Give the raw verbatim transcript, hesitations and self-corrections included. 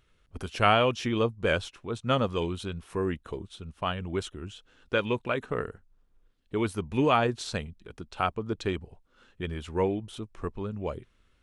But the child she loved best was none of those in furry coats and fine whiskers that looked like her. It was the blue-eyed saint at the top of the table, in his robes of purple and white.